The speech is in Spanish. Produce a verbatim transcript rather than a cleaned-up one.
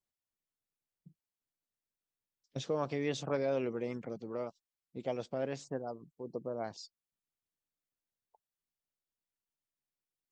Es como que vives rodeado del brain rot, bro. Y que a los padres se la puto pelas.